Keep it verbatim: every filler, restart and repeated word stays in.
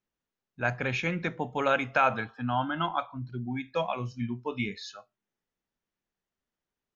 La crescente popolarità del fenomeno ha contribuito allo sviluppo di esso.